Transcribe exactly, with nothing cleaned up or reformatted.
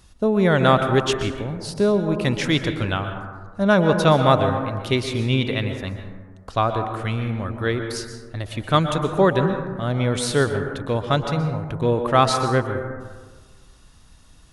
Though we are not rich people, still we can treat a kunag, and I will tell Mother in case you need anything, clotted cream or grapes, and if you come to the cordon, I'm your servant to go hunting or to go across the river.